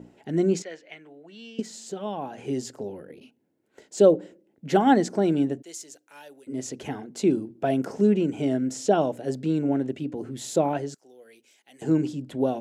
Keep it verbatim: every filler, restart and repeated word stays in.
And then he says, and we saw his glory. So John is claiming that this is eyewitness account too, by including himself as being one of the people who saw his glory and whom he dwelt.